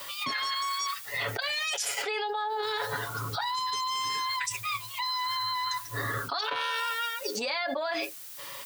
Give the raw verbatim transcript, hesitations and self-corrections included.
Sino ba? Oh, yeah, boy.